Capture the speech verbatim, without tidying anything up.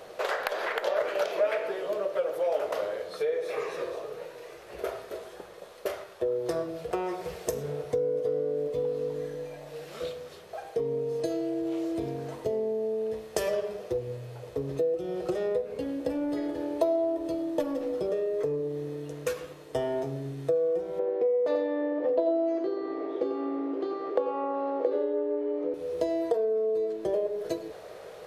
Fatti uno per volta, eh. Sì, sì, sì.